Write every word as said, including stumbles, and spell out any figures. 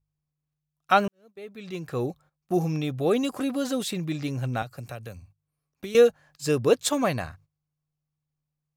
आंनो बे बिल्दिंखौ बुहुमनि बयनिख्रुइबो जौसिन बिल्दिं होन्ना खोन्थादों। बेयो जोबोद समायना!